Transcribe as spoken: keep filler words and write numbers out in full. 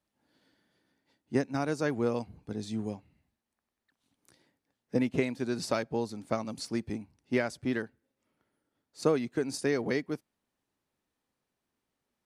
Yet not as I will, but as you will." Then he came to the disciples and found them sleeping. He asked Peter, "So you couldn't stay awake with